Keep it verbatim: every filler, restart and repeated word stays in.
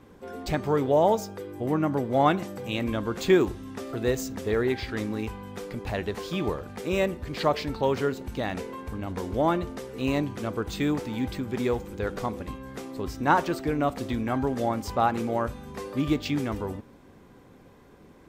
Temporary walls, well, we're number one and number two for this very extremely competitive keyword. And construction enclosures, again, we're number one and number two with the YouTube video for their company. So it's not just good enough to do number one spot anymore. We get you number one.